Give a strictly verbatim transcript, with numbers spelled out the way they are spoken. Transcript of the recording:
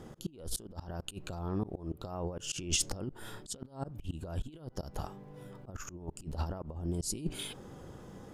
की अश्रुधारा के कारण उनका अवश्य स्थल सदा भीगा ही रहता था। अश्रुओं की धारा बहने से